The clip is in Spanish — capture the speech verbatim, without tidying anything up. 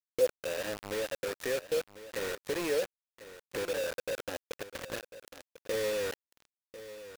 es muy delicioso, eh, frío, pero eh,